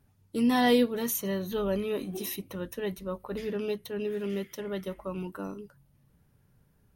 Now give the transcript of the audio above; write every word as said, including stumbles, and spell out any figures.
Intara y'Uburasirazuba niyo igifite abaturage bakora ibirometero n'ibirometero bajya kwa muganga.